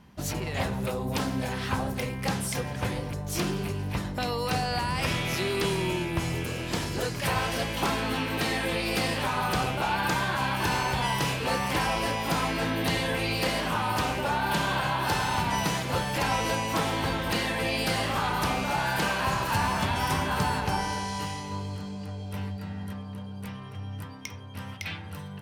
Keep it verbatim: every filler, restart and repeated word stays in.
Ever wonder how they got so pretty? Oh, well, I do. Look out upon the myriad harbor. Look out upon the myriad harbor. Look out upon the myriad